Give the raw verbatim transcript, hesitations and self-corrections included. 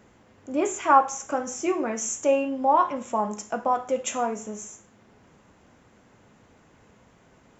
This helps consumers stay more informed about their choices.